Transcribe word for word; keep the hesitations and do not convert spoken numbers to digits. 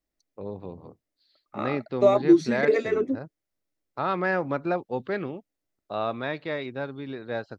ओहो हो। हाँ, नहीं तो तो आप मुझे दूसरी फ्लैट जगह ले लो चाहिए तो। था। हाँ मैं मतलब ओपन हूँ। अ, मैं क्या इधर भी ले- रह सकता